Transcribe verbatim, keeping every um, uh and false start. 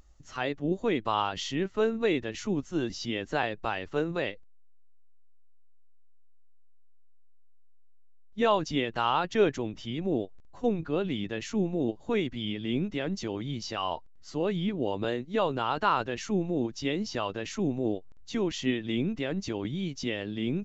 才不会把十分位的数字写在百分位。要解答这种题目，空格里的数目会比 零点九亿小，所以我们要拿大的数目减小的数目，就是 零点九亿减 零